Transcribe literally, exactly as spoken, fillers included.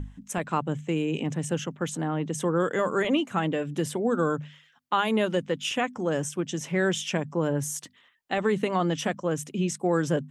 psychopathy, antisocial personality disorder, or, or any kind of disorder, I know that the checklist, which is Hare's checklist, everything on the checklist, he scores a